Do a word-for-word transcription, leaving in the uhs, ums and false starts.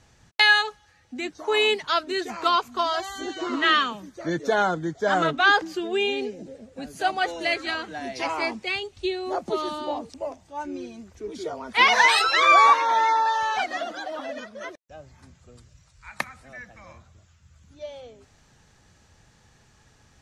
The queen of this golf course now. The charm, the charm. I'm about to win with so much pleasure. I say thank you for coming. That's good. Yes.